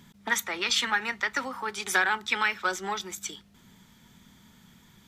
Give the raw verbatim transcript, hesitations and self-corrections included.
В настоящий момент это выходит за рамки моих возможностей.